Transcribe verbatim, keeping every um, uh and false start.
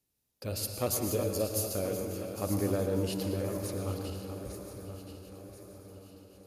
Das passende Ersatzteil haben wir leider nicht mehr auf Lager.